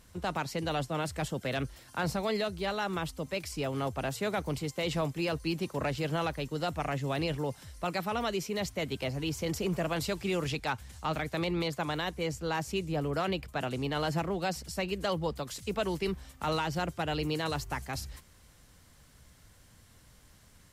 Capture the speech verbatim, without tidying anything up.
trenta per cent de les dones que superen. En segon lloc hi ha la mastopèxia, una operació que consisteix a omplir el pit i corregir-ne la caiguda per rejovenir-lo. Pel que fa a la medicina estètica, és a dir, sense intervenció quirúrgica, el tractament més demanat és l'àcid hialurònic per eliminar les arrugues, seguit del bòtox i, per últim, el làser per eliminar les taques.